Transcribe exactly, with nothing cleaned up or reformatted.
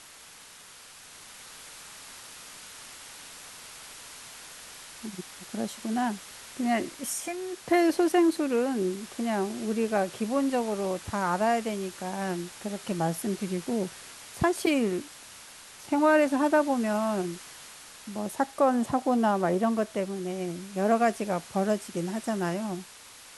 그러시구나. 그냥 심폐소생술은 그냥 우리가 기본적으로 다 알아야 되니까 그렇게 말씀드리고, 사실 생활에서 하다 보면 뭐 사건, 사고나 막 이런 것 때문에 여러 가지가 벌어지긴 하잖아요.